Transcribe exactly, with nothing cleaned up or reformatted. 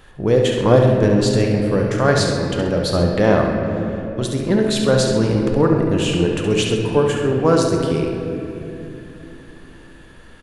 which might have been mistaken for a tricycle turned upside down, was the inexpressibly important instrument to which the corkscrew was the key.